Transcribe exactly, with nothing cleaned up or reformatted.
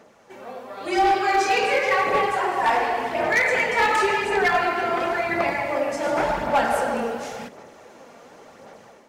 We all wear jeans or jackets on Friday. You can't wear tank top shoes around. You can only wear your hair in a ponytail once a week.